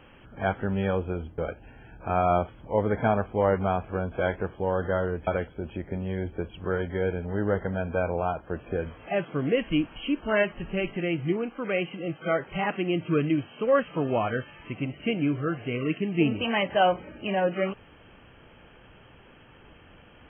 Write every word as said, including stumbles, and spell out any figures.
after meals is good. Uh, over-the-counter fluoride mouth rinse, Actor Fluorogard, or products that you can use that's very good, and we recommend that a lot for kids. As for Missy, she plans to take today's new information and start tapping into a new source for water to continue her daily convenience. I see myself, you know, drinking